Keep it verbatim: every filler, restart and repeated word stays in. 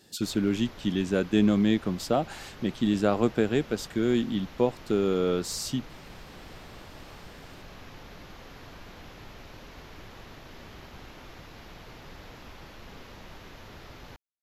sociologique qui les a dénommés comme ça, mais qui les a repérés parce qu'ils portent euh, six